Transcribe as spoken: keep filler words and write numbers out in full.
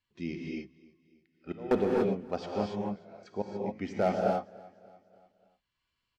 ότι λόγω των βασικών σκόπων η πίστα